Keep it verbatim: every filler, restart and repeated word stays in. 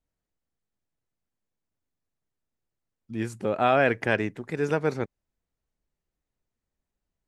Listo. A ver, Cari, tú que eres la persona.